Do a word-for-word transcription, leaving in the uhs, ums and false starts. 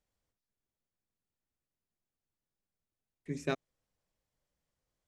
Cristiano